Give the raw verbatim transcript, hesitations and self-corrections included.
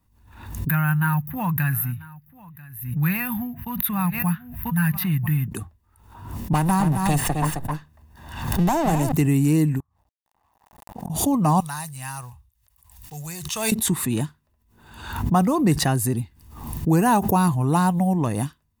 gara n'akwa ọgazi wee hụ otu akwa na-acha edo edo ma na-amụkesịkwa. Mgbe ọ walitere ya elu hụ na ọ na-anyị arụ, o wee chọọ ịtụfu ya, mana o mechaziri were akwa ahụ laa n'ụlọ ya